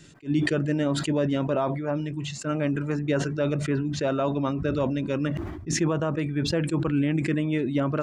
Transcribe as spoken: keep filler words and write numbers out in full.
Click कर देना है। उसके बाद यहाँ पर आपके सामने कुछ इस तरह का इंटरफेस भी आ सकता है। अगर फेसबुक से अलाउ को मांगता है तो आपने करना है। इसके बाद आप एक वेबसाइट के ऊपर लैंड करेंगे। यहाँ पर